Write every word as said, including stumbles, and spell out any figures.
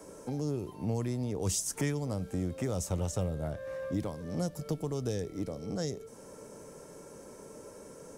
全部森に押し付けようなんていう気はさらさらない。いろんなところでいろんな